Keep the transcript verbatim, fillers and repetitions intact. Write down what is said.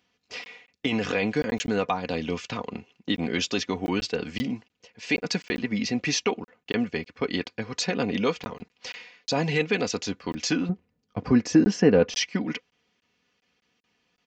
En rengøringsmedarbejder i lufthavnen i den østrigske hovedstad Wien finder tilfældigvis en pistol gemt væk på et af hotellerne i lufthavnen. Så han henvender sig til politiet, og politiet sætter et skjult